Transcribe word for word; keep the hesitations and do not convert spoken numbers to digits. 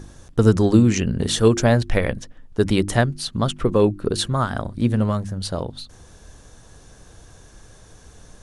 But the delusion is so transparent that the attempts must provoke a smile even among themselves.